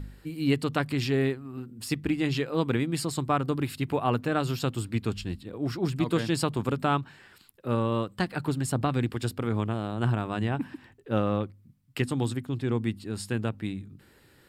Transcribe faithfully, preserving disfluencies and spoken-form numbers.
je to také, že si prídem, že dobre, vymyslel som pár dobrých vtipov, ale teraz už sa tu zbytočne, už, už zbytočne okay. sa tu vrtám. Uh, tak, ako sme sa bavili počas prvého na, nahrávania, uh, keď som bol zvyknutý robiť stand-upy